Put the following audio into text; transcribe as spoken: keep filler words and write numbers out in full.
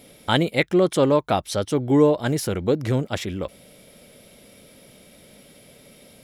आनी एकलो चलो कापसाचो गुळो आनी सरबत घेवन आशिल्लो.